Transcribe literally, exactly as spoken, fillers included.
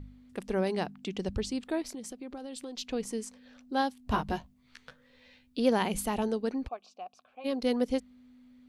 of throwing up due to the perceived grossness of your brother's lunch choices. Love, Papa. Eli sat on the wooden porch steps, crammed in with his